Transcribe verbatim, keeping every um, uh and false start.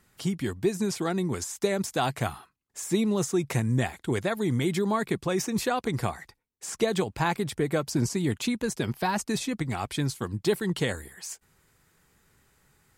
Keep your business running with Stamps dot com. Seamlessly connect with every major marketplace and shopping cart. Schedule package pickups and see your cheapest and fastest shipping options from different carriers.